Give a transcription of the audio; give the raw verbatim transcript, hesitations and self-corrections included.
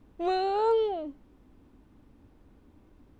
มึง